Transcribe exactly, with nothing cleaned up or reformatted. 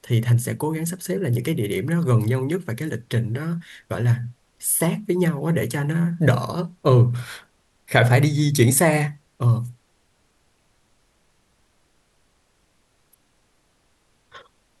thì Thành sẽ cố gắng sắp xếp là những cái địa điểm đó gần nhau nhất và cái lịch trình đó gọi là sát với nhau á, để cho nó đỡ ừ phải phải đi di chuyển xa. ờ